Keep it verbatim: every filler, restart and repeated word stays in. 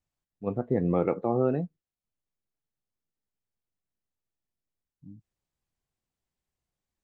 muốn phát triển mở rộng to hơn ấy.